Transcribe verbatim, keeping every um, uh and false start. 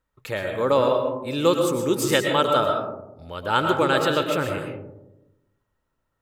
खेळगडो इल्लो चूडूच झेत मारता, मदांधपणाचें लक्षण हें.